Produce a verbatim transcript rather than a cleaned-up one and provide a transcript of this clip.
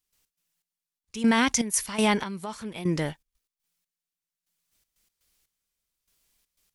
Die Martens feiern am Wochenende.